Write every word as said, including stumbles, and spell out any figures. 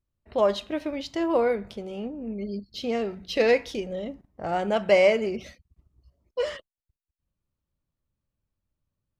Plot pra filme de terror, que nem a gente tinha o Chuck, né? A Annabelle.